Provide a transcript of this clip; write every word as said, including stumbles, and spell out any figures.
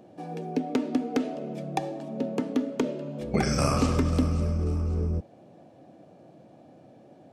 with love.